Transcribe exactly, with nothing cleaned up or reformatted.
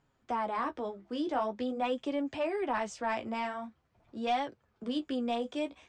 that apple, we'd all be naked in paradise right now. Yep, we'd be naked